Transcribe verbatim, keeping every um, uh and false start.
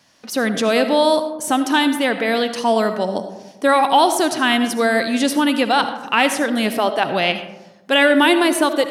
are enjoyable. Sometimes they are barely tolerable. There are also times where you just want to give up. I certainly have felt that way. But I remind myself that